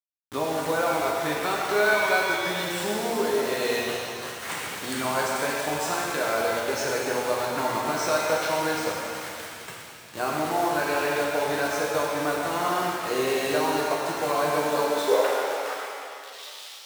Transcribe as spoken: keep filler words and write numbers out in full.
Donc voilà, on a fait vingt heures là depuis Lifou et il en resterait trente-cinq à la vitesse à laquelle on va maintenant. Enfin, ça n'arrête pas de changer ça. Il y a un moment, on avait arrivé à Port-Ville à sept heures du matin et là on est parti pour la réserve du soir.